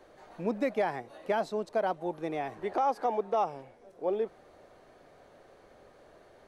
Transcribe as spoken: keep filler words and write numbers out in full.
मुद्दे क्या हैं, क्या सोचकर आप वोट देने आए हैं? विकास का मुद्दा है ओनली।